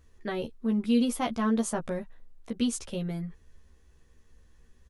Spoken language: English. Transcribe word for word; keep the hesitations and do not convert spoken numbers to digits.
night, when Beauty sat down to supper, the Beast came in.